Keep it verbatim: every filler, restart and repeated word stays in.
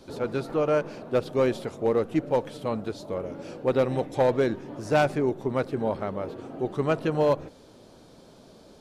دست داره، دستگاه استخباراتی پاکستان دست داره و در مقابل ضعف حکومت ما هم است. حکومت ما